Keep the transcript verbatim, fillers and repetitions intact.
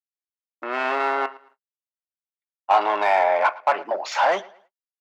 うーん。あのね、やっぱりもうさい